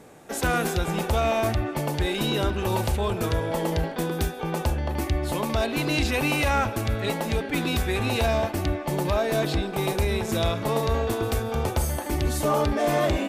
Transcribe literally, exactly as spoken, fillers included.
Zanzibar, pays anglophone. Somalie, Nigeria, Éthiopie, Libéria, Voyage Ingereza. Sommeil.